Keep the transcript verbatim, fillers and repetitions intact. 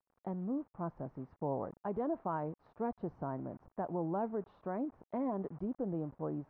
and move processes forward. Identify stretch assignments that will leverage strengths and deepen the employee's